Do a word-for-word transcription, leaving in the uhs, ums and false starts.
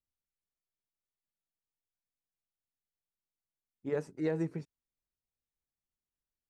Y es, y es difícil.